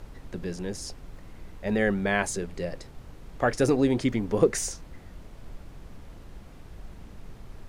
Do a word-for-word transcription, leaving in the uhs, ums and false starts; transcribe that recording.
the business, and they're in massive debt. Parks doesn't believe in keeping books.